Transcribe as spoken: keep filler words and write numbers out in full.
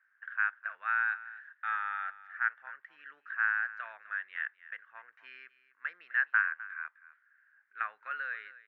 นะครับแต่ว่าอ่าทางห้องที่ลูกค้าจองมาเนี่ยเป็นห้องที่ไม่มีหน้าต่างครับเราก็เลย